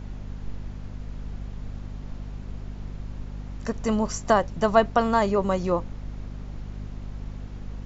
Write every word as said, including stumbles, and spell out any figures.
как ты мог встать давай пана е мое